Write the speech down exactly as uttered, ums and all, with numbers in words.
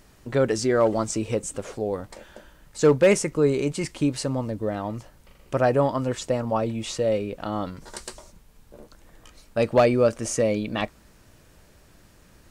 go to zero once he hits the floor. So basically, it just keeps him on the ground. But I don't understand why you say, um, like why you have to say max